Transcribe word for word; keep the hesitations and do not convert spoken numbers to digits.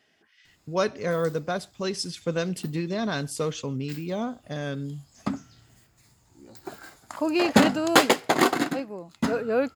what are the best places for them to do that on social media? And 거기 그래도 아이고 열